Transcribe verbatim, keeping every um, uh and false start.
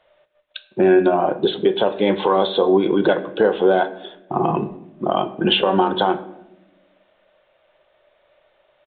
and uh, this will be a tough game for us. So we we've got to prepare for that um, uh, in a short amount of time.